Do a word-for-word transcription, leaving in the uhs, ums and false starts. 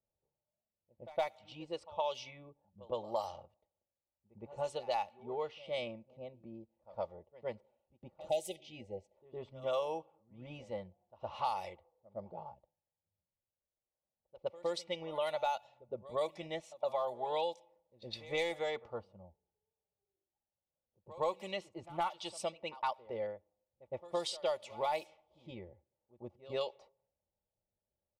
In fact, Jesus calls you beloved. Because of that, your shame can be covered. Friends, because of Jesus, there's no reason to hide from God. The first thing we learn about the brokenness of our world is very, very personal. Brokenness is not just something out there. It first starts right here with guilt